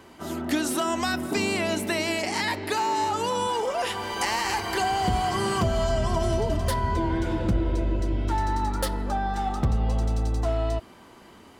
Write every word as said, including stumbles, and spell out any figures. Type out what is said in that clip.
Cause all my fears, they echo, echo.